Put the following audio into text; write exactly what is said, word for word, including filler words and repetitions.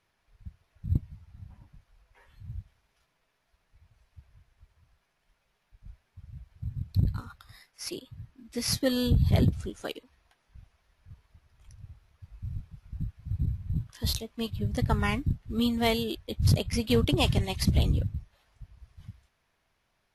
Ah, see, this will helpful for you. First let me give the command. Meanwhile it's executing, I can explain you.